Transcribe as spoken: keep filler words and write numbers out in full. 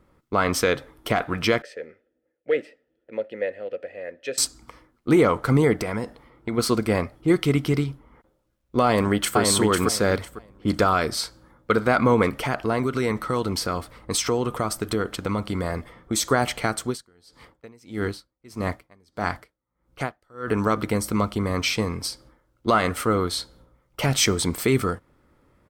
Lion said, Cat rejects him. Wait, the monkey man held up a hand. Just... Leo, come here, damn it. He whistled again. Here, kitty, kitty. Lion reached for his sword and said, he dies. But at that moment, Cat languidly uncurled himself and strolled across the dirt to the monkey man, who scratched Cat's whiskers, then his ears, his neck, and his back. Cat purred and rubbed against the monkey man's shins. Lion froze. Cat shows him favor.